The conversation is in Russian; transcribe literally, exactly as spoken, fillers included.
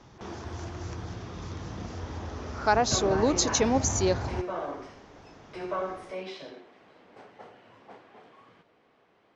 Хорошо, лучше, чем у всех.